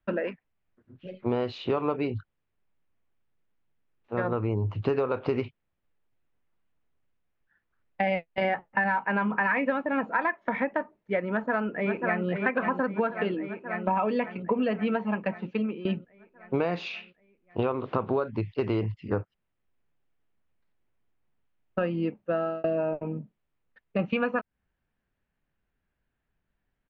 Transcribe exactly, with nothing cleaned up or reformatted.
ولا ايه؟ ماشي، يلا بينا. يلا يلا. بينا، تبتدي ولا ابتدي؟ آه آه، انا انا انا عايزه مثلا اسالك في حته، يعني مثلا إيه- يعني حاجه حصلت جوه فيلم، فهقول لك الجمله دي مثلا كانت في فيلم ايه. ماشي. يلا، طب ودي ابتدي انت، يلا. طيب، آم، كان في مثلا